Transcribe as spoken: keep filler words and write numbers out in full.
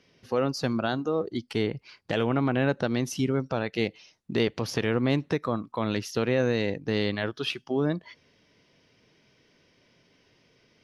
fueron sembrando y que de alguna manera también sirven para que de posteriormente con, con la historia de, de Naruto Shippuden